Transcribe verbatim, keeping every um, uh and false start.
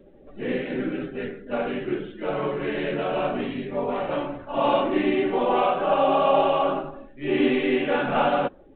Amigo Adam, amigo Adam,